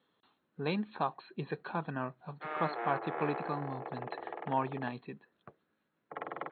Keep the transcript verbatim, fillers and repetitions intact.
Lane Fox is a convener of the cross-party political movement More United.